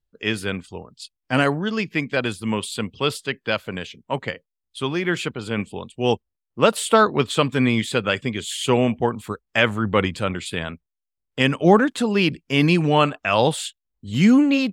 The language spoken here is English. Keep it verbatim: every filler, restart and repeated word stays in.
is influence. And I really think that is the most simplistic definition. Okay, so leadership is influence. Well, let's start with something that you said that I think is so important for everybody to understand. In order to lead anyone else, you need